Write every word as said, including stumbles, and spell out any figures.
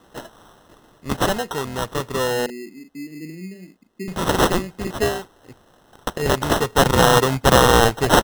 Iniziamo con proprio una domanda semplice, semplice, e giusto per rompere questo